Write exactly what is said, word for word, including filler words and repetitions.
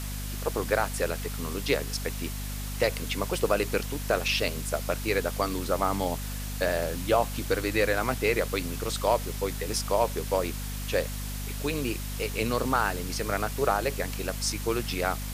proprio grazie alla tecnologia, agli aspetti tecnici, ma questo vale per tutta la scienza, a partire da quando usavamo eh, gli occhi per vedere la materia, poi il microscopio, poi il telescopio, poi, cioè, e quindi è, è normale, mi sembra naturale che anche la psicologia